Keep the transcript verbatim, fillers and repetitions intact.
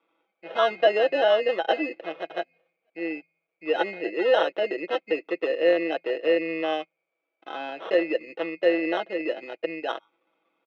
Không, ta ghét cái hơi cái mã người ta. Vì, vì anh hiểu là cái điểm khác biệt của tụi em là tụi em à, xây dựng công ty nó theo dạng là tinh gọn.